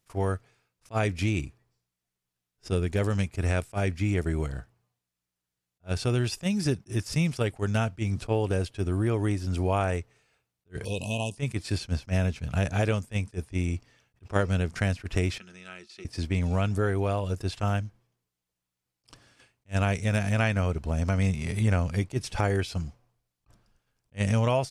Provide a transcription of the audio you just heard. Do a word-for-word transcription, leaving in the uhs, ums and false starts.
for five G, so the government could have five G everywhere. Uh, so there's things that it seems like we're not being told as to the real reasons why, and, and I think it's just mismanagement. I, I don't think that the Department of Transportation in the United States is being run very well at this time. And I and I, and I know who to blame. I mean, you, you know, it gets tiresome. And what also